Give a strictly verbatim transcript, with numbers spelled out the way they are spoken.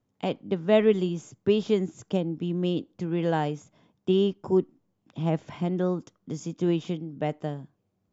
at the very least patients can be made to realise they could have handled the situation better